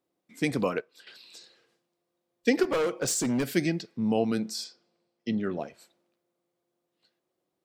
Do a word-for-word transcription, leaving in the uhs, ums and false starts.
Think about it. Think about a significant moment in your life.